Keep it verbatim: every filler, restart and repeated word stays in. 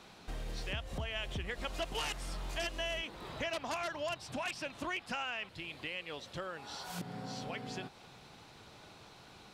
Snap, play action. Here comes the blitz, and they hit him hard once, twice, and three times. Team Daniels turns, swipes it.